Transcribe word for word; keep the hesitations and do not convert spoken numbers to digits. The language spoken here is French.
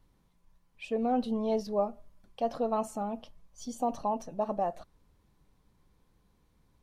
Chemin du Niaisois, quatre-vingt-cinq, six cent trente Barbâtre